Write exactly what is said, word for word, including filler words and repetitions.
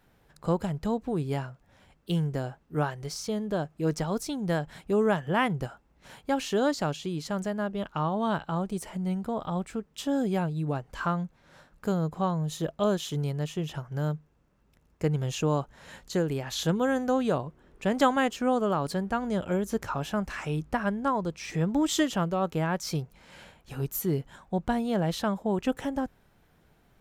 口感都不一样，硬的、软的、鲜的，有嚼劲的，有软烂的。要十二小时以上在那边熬啊熬地，才能够熬出这样一碗汤，更何况是二十年的市场呢？跟你们说，这里啊什么人都有。转角卖猪肉的老曾当年儿子考上台大，闹的全部市场都要给他请。有一次我半夜来上货，就看到